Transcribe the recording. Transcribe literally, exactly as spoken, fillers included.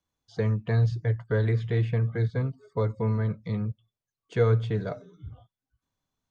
Sentenced at Valley Station Prison for women in Chowchilla.